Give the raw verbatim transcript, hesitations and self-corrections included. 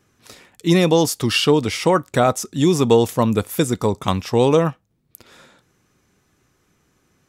enables to show the shortcuts usable from the physical controller,